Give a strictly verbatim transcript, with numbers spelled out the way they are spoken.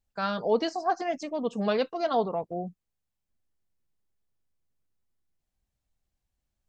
약간 어디서 사진을 찍어도 정말 예쁘게 나오더라고.